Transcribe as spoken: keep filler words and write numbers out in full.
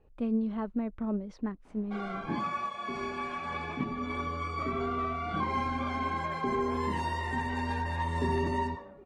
Then you have my promise, Maximilian.